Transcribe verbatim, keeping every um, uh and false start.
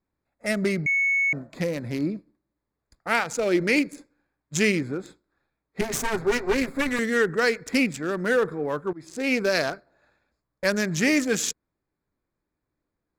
and be blind, can he? All right, so he meets Jesus. He says, we, we figure you're a great teacher, a miracle worker. We see that. And then Jesus